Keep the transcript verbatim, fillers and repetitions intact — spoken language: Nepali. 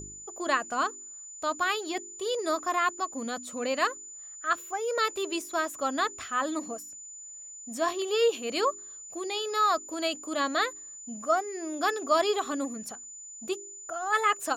कुरा त तपाईँ यति नकारात्मक हुन छोडेर आफैमाथि विश्वास गर्न थाल्नुहोस्। जहिल्यै हेऱ्यो कुनै न कुनै कुरामा गनगन गरिरहनुहुन्छ। दिक्क लाग्छ।